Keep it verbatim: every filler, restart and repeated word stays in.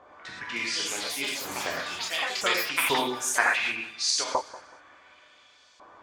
to produce the most beautiful effect where people actually stop